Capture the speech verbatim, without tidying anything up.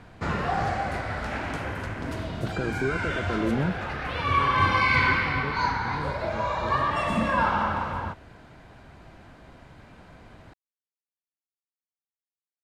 Pas calculata Catalunya.